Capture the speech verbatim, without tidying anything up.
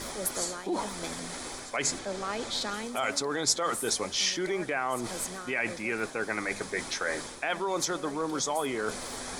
was the light Ooh. of men. Spicy. The light shines. All right, so we're going to start with this one. Shooting down the idea that they're going to make a big trade. Everyone's heard the rumors all year.